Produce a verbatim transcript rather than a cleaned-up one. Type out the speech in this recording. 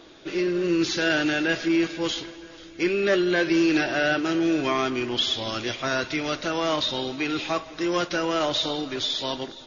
الإنسان لفي خسر إلا الذين آمنوا وعملوا الصالحات وتواصوا بالحق وتواصوا بالصبر.